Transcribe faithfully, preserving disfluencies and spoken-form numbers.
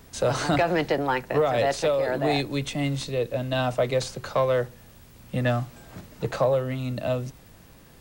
So the government didn't like that, right. so that took so care of that. We, we changed it enough. I guess the color, you know, the coloring of